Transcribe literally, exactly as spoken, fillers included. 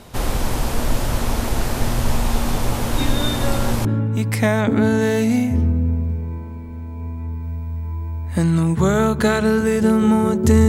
You can't relate, and the world got a little more dim.